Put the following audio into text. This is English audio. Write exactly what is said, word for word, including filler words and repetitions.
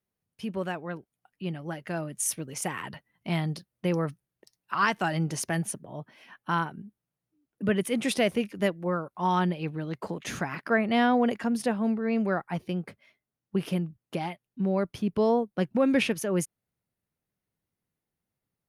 people that were, you know, let go, it's really sad, and they were, I thought, indispensable. Um, but it's interesting, I think that we're on a really cool track right now when it comes to homebrewing, where I think we can get more people like, membership's always